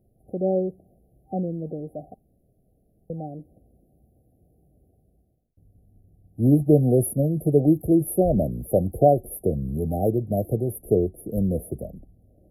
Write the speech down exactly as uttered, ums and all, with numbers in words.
today and in the days ahead. Amen. You've been listening to the weekly sermon from Clarkston United Methodist Church in Michigan.